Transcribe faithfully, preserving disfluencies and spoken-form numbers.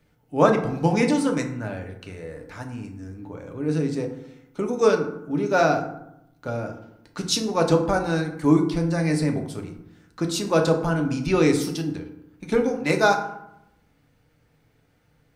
우환이 벙벙해져서 맨날 이렇게 다니는 거예요. 그래서 이제 결국은 우리가 그러니까 그 친구가 접하는 교육 현장에서의 목소리, 그 친구가 접하는 미디어의 수준들, 결국 내가